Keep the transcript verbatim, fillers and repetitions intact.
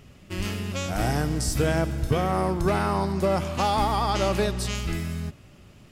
and step around the heart of it.